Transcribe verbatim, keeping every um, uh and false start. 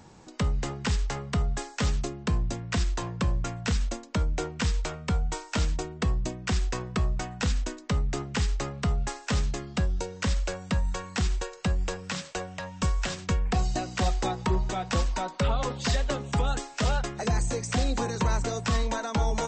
I got sixteen for this Roscoe thing, but I'm on more